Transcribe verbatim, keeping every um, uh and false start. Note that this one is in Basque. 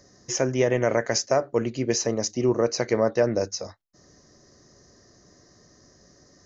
Esaldiaren arrakasta poliki bezain astiro urratsak ematean datza.